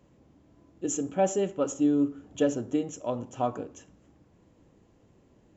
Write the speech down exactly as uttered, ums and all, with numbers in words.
It's impressive but still just a dint on the target.